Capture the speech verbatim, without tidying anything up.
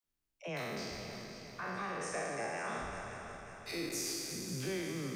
And I'm kind of expecting that now. It's very